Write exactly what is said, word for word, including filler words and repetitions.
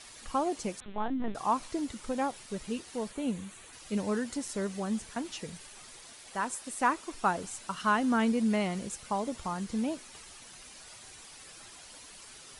politics, one has often to put up with hateful things in order to serve one's country. That's the sacrifice a high-minded man is called upon to make.